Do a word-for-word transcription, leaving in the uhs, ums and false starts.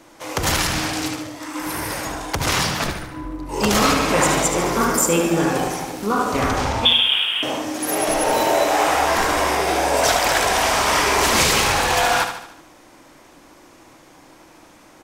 Demonic presence in unsafe limits. Lockdown.